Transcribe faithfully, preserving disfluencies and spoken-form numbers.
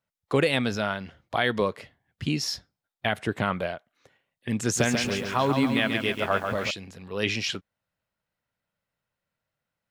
go to Amazon, buy your book, Peace After Combat. And it's essentially, essentially how do you navigate the hard questions in relationships